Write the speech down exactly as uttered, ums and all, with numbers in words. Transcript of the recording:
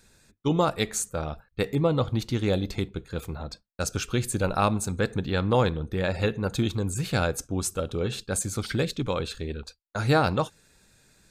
Dummer Ex-Star, der immer noch nicht die Realität begriffen hat. Das bespricht sie dann abends im Bett mit ihrem Neuen und der erhält natürlich einen Sicherheitsboost dadurch, dass sie so schlecht über euch redet. Ach ja, noch